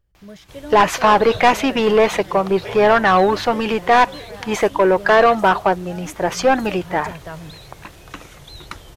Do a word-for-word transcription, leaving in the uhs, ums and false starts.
Las fábricas civiles se convirtieron a uso militar y se colocaron bajo administración militar.